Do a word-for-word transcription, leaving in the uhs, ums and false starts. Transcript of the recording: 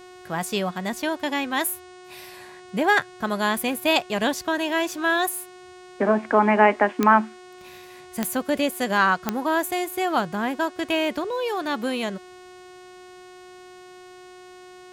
詳しいお話を伺います。では鴨川先生、よろしくお願いします。よろしくお願いいたします。早速ですが、鴨川先生は大学でどのような分野の